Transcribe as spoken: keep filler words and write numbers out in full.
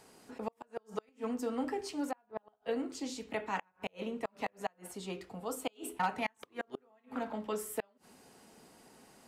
Eu vou fazer os dois juntos, eu nunca tinha usado ela antes de preparar a pele, então quero usar desse jeito com vocês. Ela tem ácido hialurônico na composição.